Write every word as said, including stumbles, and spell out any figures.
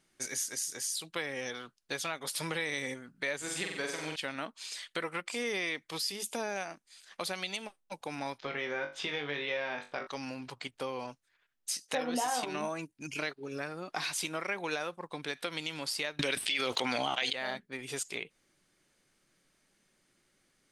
Es, es, es súper, es una costumbre de hace siempre, de hace mucho, ¿no? Pero creo que, pues sí está, o sea, mínimo como autoridad sí debería estar como un poquito, sí, tal vez si Regulado. no in- regulado, ah, si no regulado por completo, mínimo sí advertido, como allá te dices que